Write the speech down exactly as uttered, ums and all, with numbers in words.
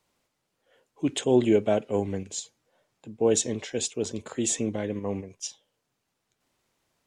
Who told you about omens? The boy's interest was increasing by the moment.